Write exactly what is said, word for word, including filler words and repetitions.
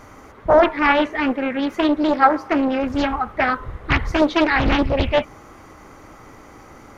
Both highs until recently housed the Museum of the Ascension Island Heritage.